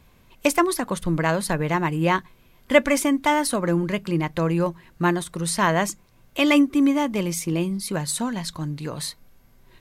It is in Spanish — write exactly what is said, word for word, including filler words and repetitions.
Estamos acostumbrados a ver a María representada sobre un reclinatorio, manos cruzadas, en la intimidad del silencio a solas con Dios.